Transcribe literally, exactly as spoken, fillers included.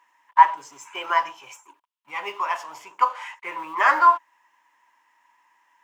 a tu sistema digestivo. Ya mi corazoncito, terminando,